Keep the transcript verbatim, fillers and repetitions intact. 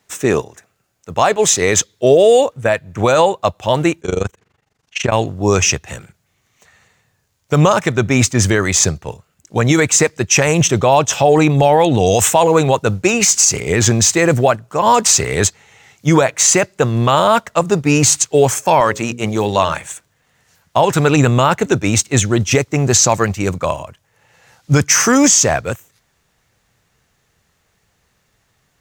filled. The Bible says, all that dwell upon the earth shall worship him. The mark of the beast is very simple. When you accept the change to God's holy moral law, following what the beast says instead of what God says, you accept the mark of the beast's authority in your life. Ultimately, the mark of the beast is rejecting the sovereignty of God. The true Sabbath